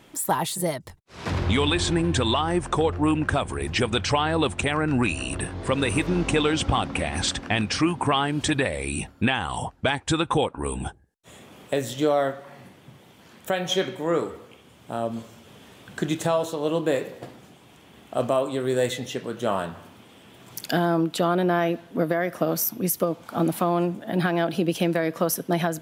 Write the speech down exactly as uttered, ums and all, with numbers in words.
slash zip. You're listening to live courtroom coverage of the trial of Karen Read from the Hidden Killers podcast and True Crime Today. Now, back to the courtroom. As your friendship grew, um, could you tell us a little bit about your relationship with John? Um, John and I were very close. We spoke on the phone and hung out. He became very close with my husband.